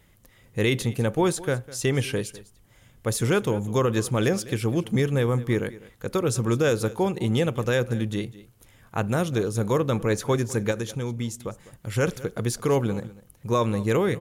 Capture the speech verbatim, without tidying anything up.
Рейтинг Кинопоиска семь и шесть. По сюжету в городе Смоленске живут мирные вампиры, которые соблюдают закон и не нападают на людей. Однажды за городом происходит загадочное убийство. Жертвы обескровлены. Главные герои